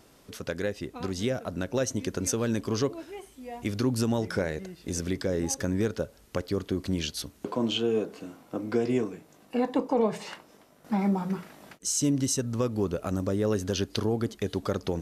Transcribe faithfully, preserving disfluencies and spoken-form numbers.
Фотографии, друзья, одноклассники, танцевальный кружок. И вдруг замолкает, извлекая из конверта потертую книжицу. Он же это, обгорелый. Это кровь моей мамы. семьдесят два года она боялась даже трогать эту картонку.